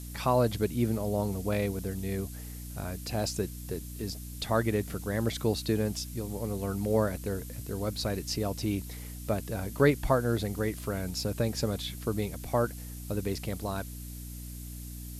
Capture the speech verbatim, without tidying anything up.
college, but even along the way with their new uh, test that, that is targeted for grammar school students. You'll want to learn more at their at their website at C L T. But uh, great partners and great friends. So thanks so much for being a part of the Basecamp Live.